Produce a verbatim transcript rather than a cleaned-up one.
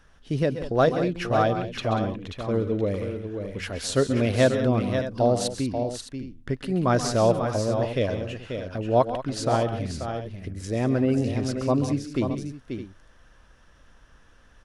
He had politely tried to tell me to clear the way, which I certainly had done at all speed. Picking myself out of the hedge, I walked beside him, examining his clumsy feet.